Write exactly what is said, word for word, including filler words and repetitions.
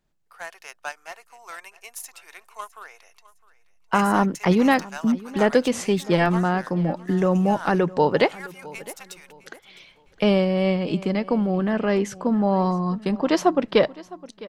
Credited by Medical Learning Institute Incorporated. Um, hay una, un plato que se llama como lomo a lo pobre eh, y tiene como una raíz como bien curiosa porque